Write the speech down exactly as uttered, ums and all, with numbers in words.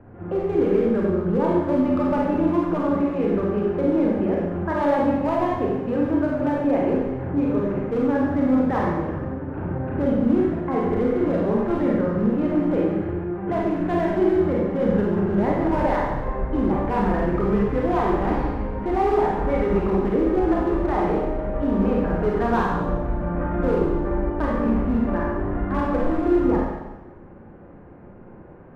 Este evento mundial donde compartiremos conocimientos y experiencias para la adecuada gestión de los glaciares y ecosistemas de montaña. Del diez al trece de agosto del dos mil dieciséis, las instalaciones del Centro Cultural de Huaraz y la Cámara de Comercio de Algas serán las sedes de conferencias magistrales y mesas de trabajo. Ven, participa, aprende ya.